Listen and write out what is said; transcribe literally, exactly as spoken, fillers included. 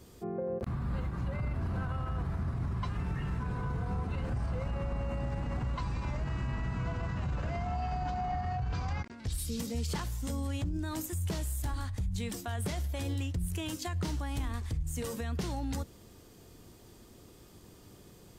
Se deixar fluir, não se esqueça de fazer feliz quem te acompanhar. Se o vento muda